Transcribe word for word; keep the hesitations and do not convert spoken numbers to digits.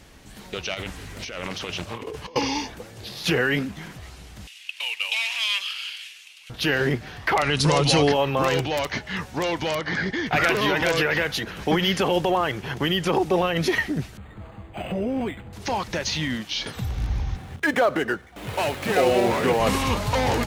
Yo, Dragon. Dragon, I'm switching. Jerry. Oh no. Jerry. Carnage roadblock, module online. Roadblock. Roadblock. I got roadblock. you, I got you, I got you. We need to hold the line. We need to hold the line, Jerry. Holy fuck, that's huge. It got bigger. Oh, God. Oh, God. Oh,